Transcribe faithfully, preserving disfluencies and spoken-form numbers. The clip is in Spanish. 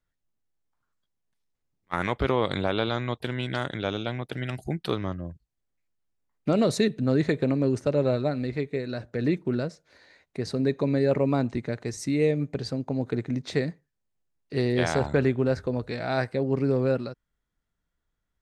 Mano, pero en La La Land no termina, en La La Land no terminan juntos, mano. No, no, sí, no dije que no me gustara La La Land, me dije que las películas que son de comedia romántica, que siempre son como que el cliché, eh, esas Ya. películas como que, ah, qué aburrido verlas.